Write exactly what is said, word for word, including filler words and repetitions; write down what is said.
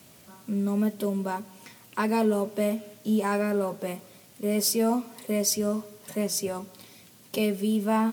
no me tumba. A galope y a galope, recio, recio, recio, que viva